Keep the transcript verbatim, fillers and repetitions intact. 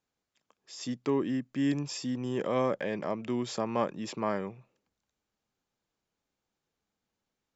Sitoh Yih Pin Xi Ni Er and Abdul Samad Ismail